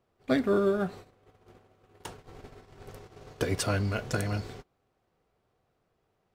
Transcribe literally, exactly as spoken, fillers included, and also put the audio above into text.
Later. Daytime Matt Damon.